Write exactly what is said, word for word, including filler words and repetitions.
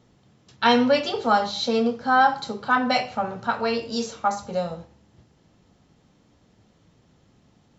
I'm waiting for Shanika to come back from Parkway East Hospital